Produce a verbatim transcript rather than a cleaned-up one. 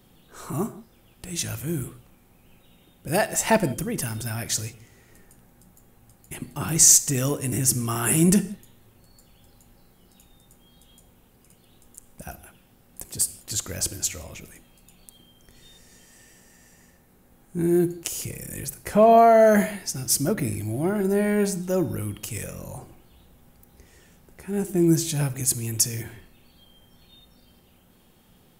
Huh? Deja vu. But that has happened three times now, actually. Am I still in his mind? I don't know. Just, just grasping at straws, really. Okay, there's the car. It's not smoking anymore. And there's the roadkill. The kind of thing this job gets me into.